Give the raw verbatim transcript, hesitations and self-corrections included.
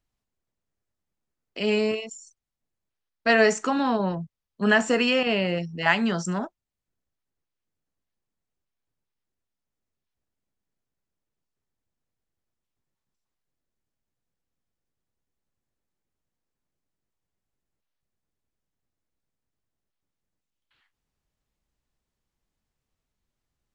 Es, pero es como una serie de años, ¿no?